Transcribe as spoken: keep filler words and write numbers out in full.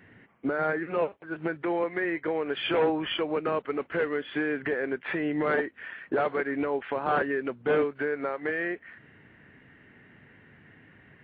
Man, you know, I've just been doing me, going to shows, showing up in appearances, getting the team right. Y'all already know For Hire in the building, I mean.